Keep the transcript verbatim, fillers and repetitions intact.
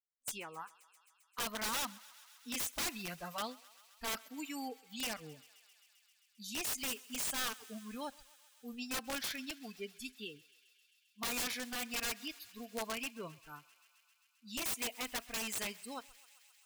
тела, Авраам исповедовал такую веру: если Исаак умрет, у меня больше не будет детей, моя жена не родит другого ребенка. Если это произойдет,